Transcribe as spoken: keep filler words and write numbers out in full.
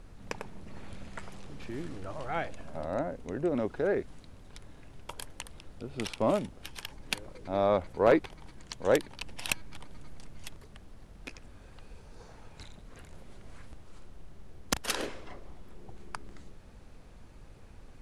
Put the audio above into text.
Shooting, all right. All right, we're doing okay. This is fun. Uh, right, right.